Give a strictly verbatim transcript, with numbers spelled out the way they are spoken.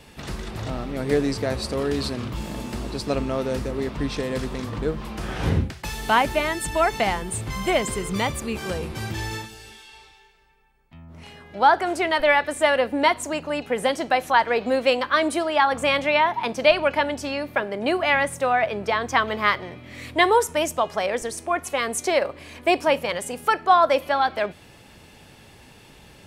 um, you know, hear these guys' stories and, and just let them know that, that we appreciate everything they do. By fans, for fans, this is Mets Weekly. Welcome to another episode of Mets Weekly, presented by Flat Rate Moving. I'm Julie Alexandria, and today we're coming to you from the New Era store in downtown Manhattan. Now, most baseball players are sports fans too. They play fantasy football, they fill out their